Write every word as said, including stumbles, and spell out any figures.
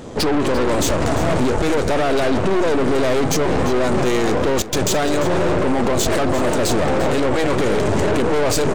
Mucho gusto reconocerlo y espero estar a la altura de lo que él ha hecho durante todos estos años como concejal por nuestra ciudad. Es lo menos que, que puedo hacer